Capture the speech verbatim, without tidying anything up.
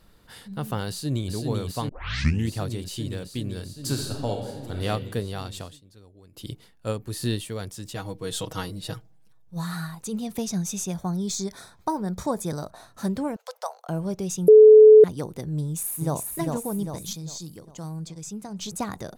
那反而是你如果有放频率调节器的病人，这时候可能要更要小心这个问题，而不是血管支架会不会受它影响。哇，今天非常谢谢黄医师帮我们破解了很多人不懂而会对心脏有的迷思哦。那如果你本身是有装这个心脏支架的，